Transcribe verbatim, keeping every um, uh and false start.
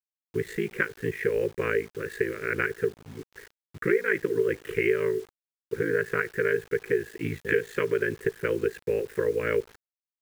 we see Captain Shaw by, let's say, an actor. Gray and I don't really care who this actor is because he's just someone in to fill the spot for a while.